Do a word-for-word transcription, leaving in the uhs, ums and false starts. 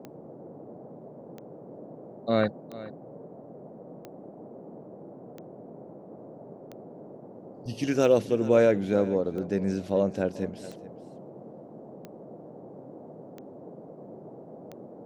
Aynen, aynen. Dikili tarafları bayağı güzel bu arada. Denizi falan tertemiz.